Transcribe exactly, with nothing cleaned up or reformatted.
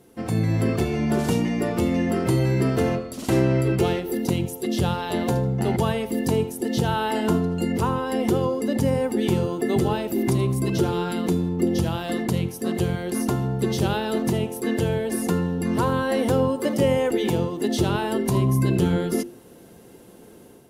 The wife takes the child, the wife takes the child. Hi-ho the dairy-o, the wife takes the child. The child takes the nurse, the child takes the nurse. Hi-ho the dairy-o, the child takes the nurse.